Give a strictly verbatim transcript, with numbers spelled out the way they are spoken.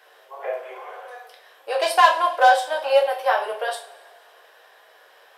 યોગેશભાઈ આપનો પ્રશ્ન ક્લિયર નથી આવી રહ્યો. પ્રશ્ન